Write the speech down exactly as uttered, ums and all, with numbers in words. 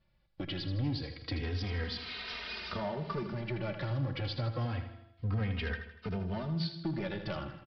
which is music to his ears. Call, click Grainger dot com, or just stop by. Grainger, for the ones who get it done.